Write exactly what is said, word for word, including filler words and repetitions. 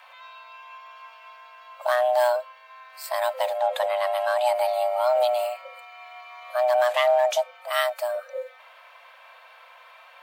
Quando sarò perduto nella memoria degli uomini, quando mi avranno gettato